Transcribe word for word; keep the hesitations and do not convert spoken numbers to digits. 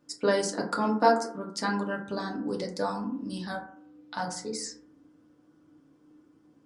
Displays a compact rectangular plan with a dome near her axis.